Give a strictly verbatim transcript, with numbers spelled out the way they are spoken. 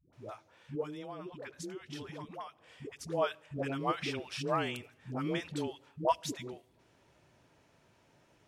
Whether you want to look at it spiritually or not, it's quite an emotional strain, a mental obstacle.